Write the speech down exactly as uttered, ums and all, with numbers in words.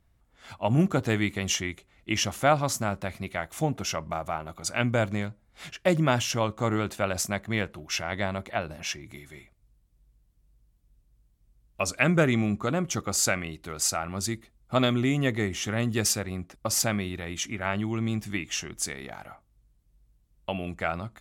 A munkatevékenység és a felhasznált technikák fontosabbá válnak az embernél, s egymással karöltve lesznek méltóságának ellenségévé. Az emberi munka nem csak a személytől származik, hanem lényege és rendje szerint a személyre is irányul, mint végső céljára. A munkának,